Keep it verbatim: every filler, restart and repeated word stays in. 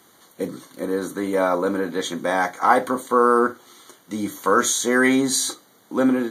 It, it is the uh, limited edition back. I prefer the first series limited